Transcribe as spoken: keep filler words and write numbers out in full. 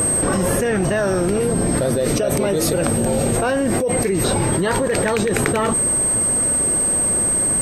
седем, да, час май се прави. Това е топ три. Някой да каже старт.